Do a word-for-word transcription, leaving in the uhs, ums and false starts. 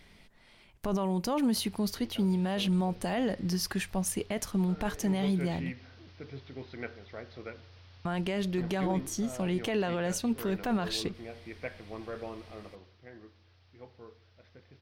Pendant longtemps, je me suis construite une image mentale de ce que je pensais être mon partenaire idéal. Un gage de garantie sans lesquels la relation ne pourrait pas marcher.